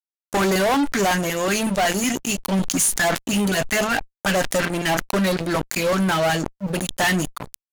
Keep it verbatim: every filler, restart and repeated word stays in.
Napoleón planeó invadir y conquistar Inglaterra para terminar con el bloqueo naval británico.